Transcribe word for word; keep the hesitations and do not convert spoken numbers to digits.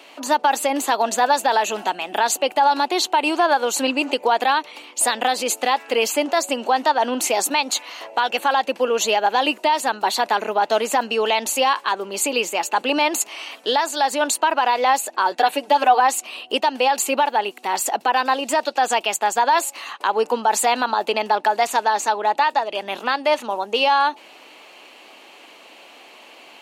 dotze per cent segons dades de l'Ajuntament. Respecte del mateix període de dos mil vint-i-quatre s'han registrat tres-centes cinquanta denúncies menys. Pel que fa a la tipologia de delictes, han baixat els robatoris amb violència a domicilis i establiments, les lesions per baralles, el tràfic de drogues i també els ciberdelictes. Per analitzar totes aquestes dades, avui conversem amb el tinent d'alcaldessa de Seguretat, Adrián Hernández. Molt bon dia.